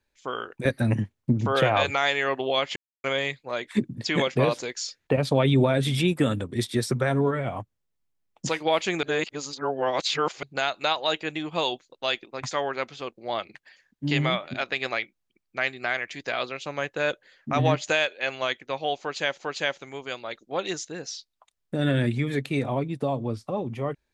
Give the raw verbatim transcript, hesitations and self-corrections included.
for for a Child, nine year old to watch anime. Like too much that's politics. that's why you watch G Gundam. It's just a battle royale. It's like watching the day because it's your watch your not not like A New Hope, like like Star Wars Episode One came out Hmm I think in like ninety-nine or two thousand or something like that. I hmm watched that and like the whole first half first half of the movie, I'm like, what is this? No, no, no. You was a kid. All you thought was, oh, George.